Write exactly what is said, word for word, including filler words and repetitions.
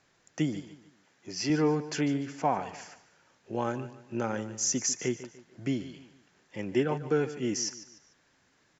D zero three five one nine six eight B and date of birth is